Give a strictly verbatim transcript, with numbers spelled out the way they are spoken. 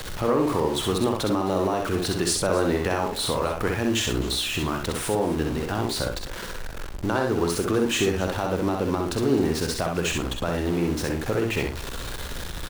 Her uncle's was not a manner likely to dispel any doubts or apprehensions she might have formed in the outset. Neither was the glimpse she had had of Madame Mantalini's establishment by any means encouraging.